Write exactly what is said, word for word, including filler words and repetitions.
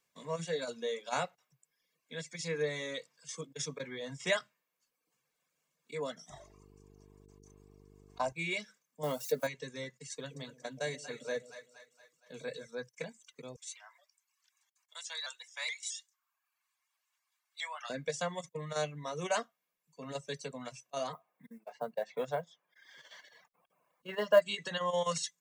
Vamos a ir al de Gap, una especie de, de supervivencia. Y bueno, aquí, bueno, este paquete de texturas me encanta, que es el Red, el Red, el Redcraft, creo que se llama. Vamos a ir al de Face. Y bueno, empezamos con una armadura, con una flecha, con una espada, bastante asquerosas. Y desde aquí tenemos